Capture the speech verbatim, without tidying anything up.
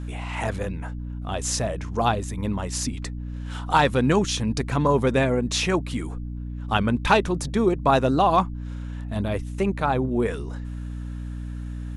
Heaven, I said, rising in my seat. I've a notion to come over there and choke you. I'm entitled to do it by the law, and I think I will.